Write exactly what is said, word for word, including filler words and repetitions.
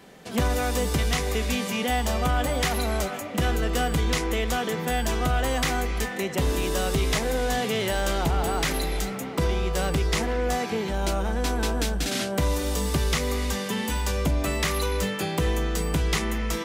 यारा विच net busy रहने वाले हाँ, गल गल उत्ते लड़ पैण वाले हाँ। किते जक्की दा भी घर लै गया, कुड़ी दा भी घर लै गया।